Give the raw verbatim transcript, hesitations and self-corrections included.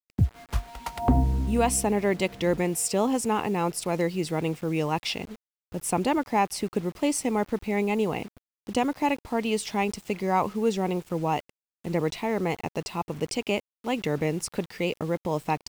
U S Senator Dick Durbin still has not announced whether he's running for re-election, but some Democrats who could replace him are preparing anyway. The Democratic Party is trying to figure out who is running for what, and a retirement at the top of the ticket, like Durbin's, could create a ripple effect